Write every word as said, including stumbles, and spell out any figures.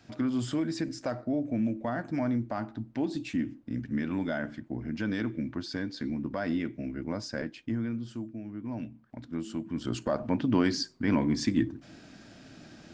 Mato Grosso do Sul ele se destacou como o quarto maior impacto positivo. Em primeiro lugar ficou Rio de Janeiro com um por cento, segundo Bahia com um vírgula sete por cento e Rio Grande do Sul com um vírgula um por cento. Mato Grosso do Sul com seus quatro vírgula dois por cento vem logo em seguida.